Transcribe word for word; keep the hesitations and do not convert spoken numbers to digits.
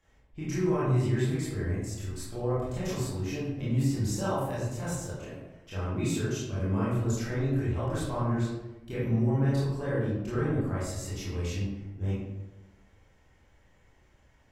He drew on his years of experience to explore a potential solution and used himself as a test subject. John researched whether mindfulness training could help responders get more mental clarity during a crisis situation, make